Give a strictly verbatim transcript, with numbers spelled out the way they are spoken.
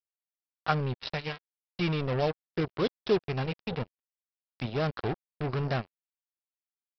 आंनि फिसाया दिनै न'आव जोबोद जौ फेनानै फैदों। बियो आंखौ बुगोनदां।